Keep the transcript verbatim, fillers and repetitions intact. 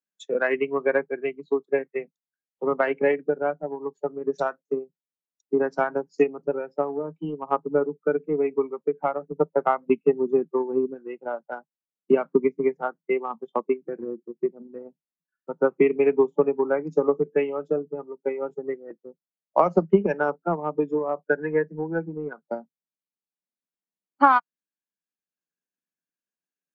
Riding वगैरह करने की सोच रहे थे, तो मैं बाइक राइड कर रहा था, वो लोग सब मेरे साथ थे। फिर अचानक से मतलब ऐसा हुआ कि वहां पे मैं रुक करके वही गोलगप्पे खा रहा था, तब तक आप दिखे मुझे, तो वही मैं देख रहा था कि आप तो किसी के साथ थे, वहां पे शॉपिंग कर रहे थे। फिर हमने मतलब फिर मेरे दोस्तों ने बोला कि चलो फिर कहीं और चलते हैं, हम लोग कहीं और चले गए थे। और सब ठीक है ना आपका? वहां पे जो आप करने गए थे हो गया कि नहीं आपका? हाँ।